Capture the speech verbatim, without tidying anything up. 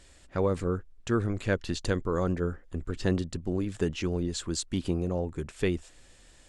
However, Durham kept his temper under and pretended to believe that Julius was speaking in all good faith.